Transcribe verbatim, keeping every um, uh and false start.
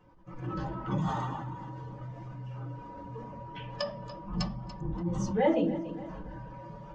And it's ready.